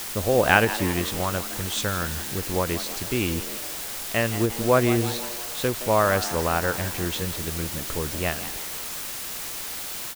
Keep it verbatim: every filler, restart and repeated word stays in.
The whole attitude is one of concern with what is to be, and with what is, so far as the latter enters into the movement toward the end.